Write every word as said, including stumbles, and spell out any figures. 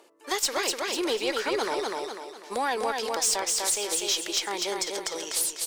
That's right, That's right. He may be he a, may criminal. be a criminal. More and more, more people started to say that he should be turned into the police.